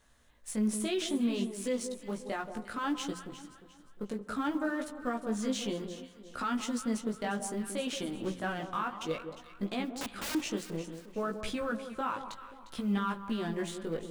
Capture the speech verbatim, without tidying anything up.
Sensation may exist without the consciousness. With the converse proposition, consciousness without sensation, without an object, an empty consciousness or a pure thought cannot be understood.